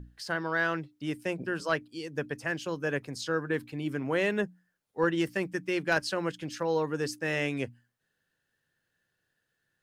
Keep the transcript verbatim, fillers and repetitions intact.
next time around? Do you think there's like the potential that a conservative can even win? Or do you think that they've got so much control over this thing